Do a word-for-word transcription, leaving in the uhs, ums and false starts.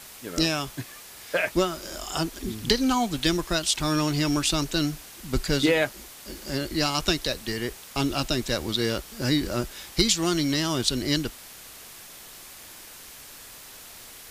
you know. Yeah. Well, I, didn't all the Democrats turn on him or something? Because yeah, uh, yeah, I think that did it. I, I think that was it. He uh, he's running now as an independent.